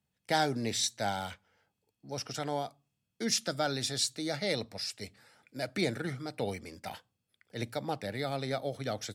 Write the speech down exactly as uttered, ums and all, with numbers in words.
käynnistää, voisiko sanoa ystävällisesti ja helposti, pienryhmätoiminta. Eli materiaali ja ohjaukset